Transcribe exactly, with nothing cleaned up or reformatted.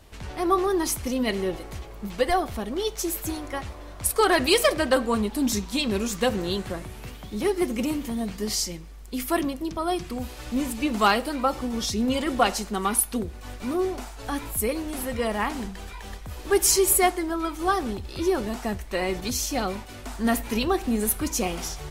Эй, мама, наш стример любит. В БДО фармит частенько. Скоро Визарда догонит, он же геймер уж давненько. Любит Гринтон от души. И фармит не по лайту. Не сбивает он баклуши и не рыбачит на мосту. Ну, а цель не за горами. Быть шестидесятыми левлами Йога как-то обещал. На стримах не заскучаешь.